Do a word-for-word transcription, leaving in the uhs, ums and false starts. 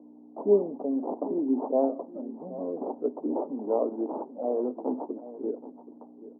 Feeling things pretty dark and numerous vacation joggers are looking for here.